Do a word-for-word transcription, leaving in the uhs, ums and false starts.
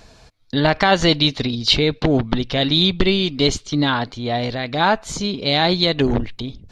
La casa editrice pubblica libri destinati ai ragazzi e agli adulti.